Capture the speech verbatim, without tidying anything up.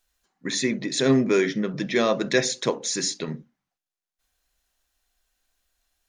received its own version of the Java desktop system.